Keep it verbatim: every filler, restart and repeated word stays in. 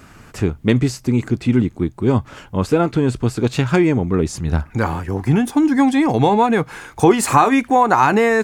멤피스 등이 그 뒤를 잇고 있고요. 어, 샌안토니오 스퍼스가 최하위에 머물러 있습니다. 야, 여기는 선두 경쟁이 어마어마하네요. 거의 사 위권 안에